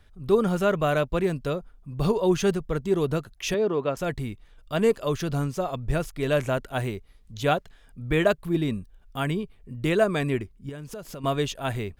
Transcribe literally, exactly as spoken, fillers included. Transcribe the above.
दोन हजार बारा पर्यंत बहुऔषध प्रतिरोधक क्षयरोगासाठी अनेक औषधांचा अभ्यास केला जात आहे, ज्यात बेडाक्विलीन आणि डेलामॅनिड यांचा समावेश आहे.